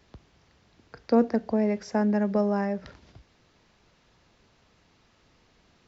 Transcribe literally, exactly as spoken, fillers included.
кто такой александр балаев